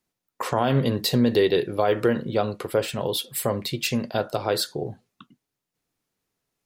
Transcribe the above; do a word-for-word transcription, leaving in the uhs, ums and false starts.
Crime intimidated vibrant young professionals from teaching at the high school.